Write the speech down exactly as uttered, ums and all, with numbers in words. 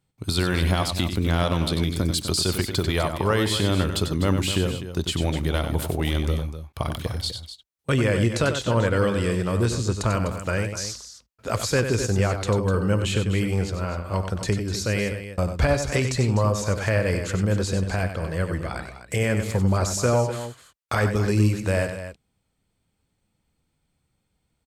Is there any housekeeping items, anything specific to the operation or to the membership that you want to get out before we end the podcast? Well, yeah, you touched on it earlier. You know, this is a time of thanks. I've said this in the October membership meetings, and I'll continue to say it. Uh, the past eighteen months have had a tremendous impact on everybody. And for myself, I believe that